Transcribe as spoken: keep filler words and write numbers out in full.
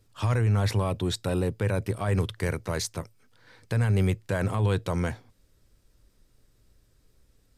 Harvinaislaatuista, ellei peräti ainutkertaista. Tänään nimittäin aloitamme